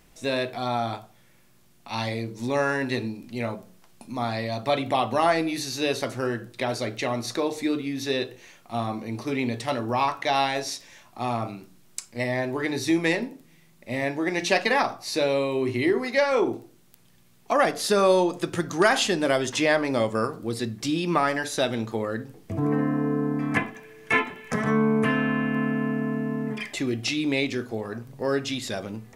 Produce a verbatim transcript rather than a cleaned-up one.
that uh, I've learned, and you know, my uh, buddy Bob Ryan uses this. I've heard guys like John Schofield use it, um, including a ton of rock guys. Um, and we're going to zoom in and we're going to check it out. So here we go. All right, so the progression that I was jamming over was a D minor seven chord to a G major chord, or a G seven.